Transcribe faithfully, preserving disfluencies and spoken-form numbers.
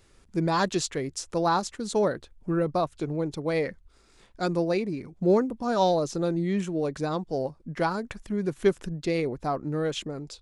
The magistrates, the last resort, were rebuffed and went away, and the lady, warned by all as an unusual example, dragged through the fifth day without nourishment.